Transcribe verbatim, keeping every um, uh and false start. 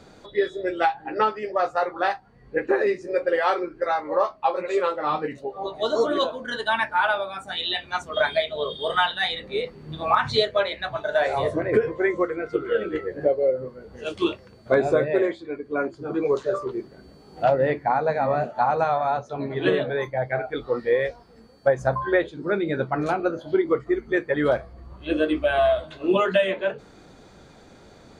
பேசும் இல்ல அதிமுக சார்பில் இரட்டை சின்னத்தில் யார் இருக்கிறார்களோ அவர்களையும் நாங்கள் ஆதரிப்போம். பொதுக்குழுவை கூட்டுறதுக்கான கால அவகாசம் இல்லைன்னு தான் சொல்றாங்க. இன்னும் ஒரு ஒரு நாள் தான் இருக்கு. இப்ப மாற்று ஏற்பாடு என்ன பண்றதா சுப்ரீம் கோர்ட் என்ன சொல்றாங்க? சர்க்குலேஷன் எடுக்கலாம்னு சுப்ரீம் கோர்ட் சொல்லியிருக்காங்க. அதாவது கால கால அவகாசம் இல்லை என்பதை கருத்தில் கொண்டு பை சர்க்குலேஷன் கூட நீங்க இதை பண்ணலான்றது சுப்ரீம் கோர்ட் தீர்ப்பிலே தெளிவா இருக்கு. உங்களுடைய கருத்து